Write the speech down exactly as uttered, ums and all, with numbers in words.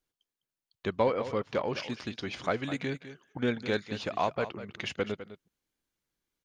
Der Bau erfolgte ausschließlich durch freiwillige, unentgeltliche Arbeit und mit gespendeten